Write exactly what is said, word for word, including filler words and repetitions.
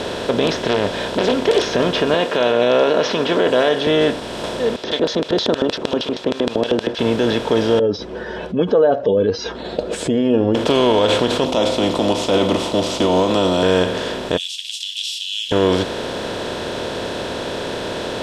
É bem estranho. Mas é interessante, né, cara? Assim, de verdade, chega a ser impressionante como a gente tem memórias definidas de coisas muito aleatórias. Sim, é muito, acho muito fantástico também como o cérebro funciona, né? É,